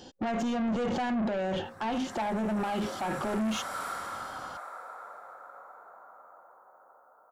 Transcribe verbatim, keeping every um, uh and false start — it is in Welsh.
Wedi ymddiddan byr, aeth Dafydd ymaith a gwrn